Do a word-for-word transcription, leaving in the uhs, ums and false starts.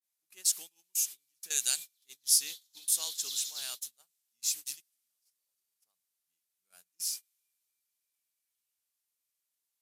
Bu kez konuğumuz İngiltere'den, kendisi kurumsal çalışma hayatından girişimcilik mühendis.